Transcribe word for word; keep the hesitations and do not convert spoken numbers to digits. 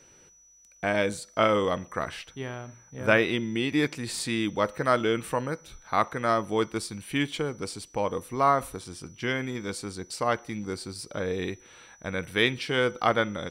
as, oh, I'm crushed. Yeah, yeah. They immediately see, what can I learn from it? How can I avoid this in future? This is part of life. This is a journey. This is exciting. This is a an adventure. I don't know.